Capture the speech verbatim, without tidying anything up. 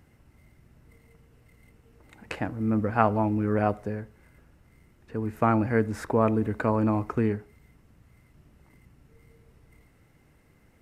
I can't remember how long we were out there, till we finally heard the squad leader calling all clear.